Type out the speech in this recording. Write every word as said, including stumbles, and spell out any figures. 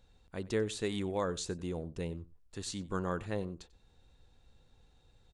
I dare say you are, said the old dame, to see Bernard hanged.